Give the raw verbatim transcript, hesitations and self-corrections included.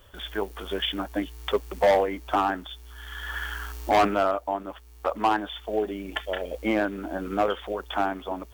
his field position. I think took the ball eight times on the on the minus forty uh, in, and another four times on the